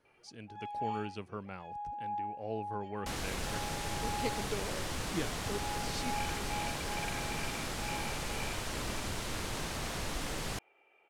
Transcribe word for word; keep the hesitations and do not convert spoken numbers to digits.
into the corners of her mouth and do all of her work there. Or kick a door. Yeah. Or she